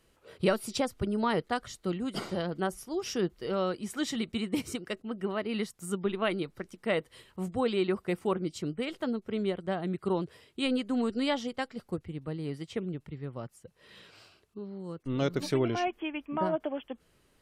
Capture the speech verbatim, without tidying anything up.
Я вот сейчас понимаю так, что люди-то нас слушают э, и слышали перед этим, как мы говорили, что заболевание протекает в более легкой форме, чем дельта, например, да, омикрон. И они думают, ну я же и так легко переболею, зачем мне прививаться? Вот. Но это ну, всего лишь... Понимаете, ведь мало да. того, что